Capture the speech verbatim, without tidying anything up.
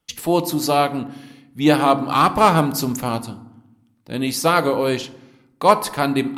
nicht vorzusagen, wir haben Abraham zum Vater. Denn ich sage euch, Gott kann dem